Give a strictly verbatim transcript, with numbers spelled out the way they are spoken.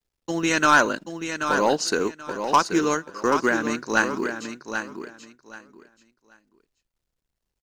only an island, only an island, but also but a popular programming language. language.